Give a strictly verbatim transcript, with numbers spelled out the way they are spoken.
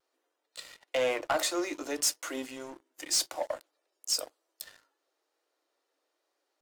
And actually, let's preview this part. So